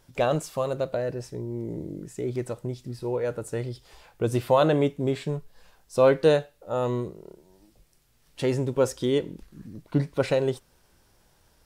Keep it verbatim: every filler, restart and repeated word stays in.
ganz vorne dabei, deswegen sehe ich jetzt auch nicht, wieso er tatsächlich plötzlich vorne mitmischen sollte. Ähm, Jason Dubasquet gilt wahrscheinlich